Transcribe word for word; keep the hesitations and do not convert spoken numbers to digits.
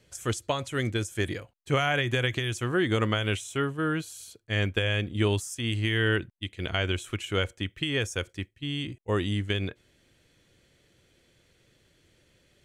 for sponsoring this video. To add a dedicated server, you go to manage servers, and then you'll see here you can either switch to F T P, S F T P, or even